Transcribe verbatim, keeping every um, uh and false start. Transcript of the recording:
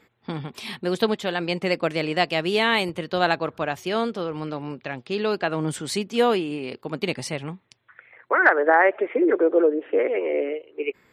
Me gustó mucho el ambiente de cordialidad que había entre toda la corporación, todo el mundo tranquilo y cada uno en su sitio y como tiene que ser, ¿no? Bueno, la verdad es que sí, yo creo que lo dije, eh,